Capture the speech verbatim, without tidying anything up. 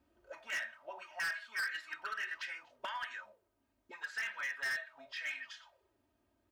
Again, what we have here is the ability to change volume in the same way that we changed